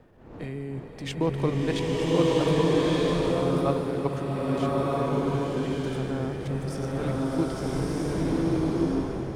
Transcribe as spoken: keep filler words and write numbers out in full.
תשבות כל נשק, תשבות, אנחנו לא פשוט נשק, תחנה שמבוססת על התנדבות.